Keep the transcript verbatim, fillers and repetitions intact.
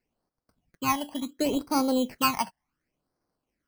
Yani kulüpte ilk andan itibaren